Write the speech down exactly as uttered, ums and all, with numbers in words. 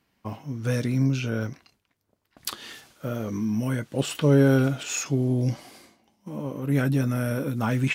verím, že moje postoje sú riadené najvyšším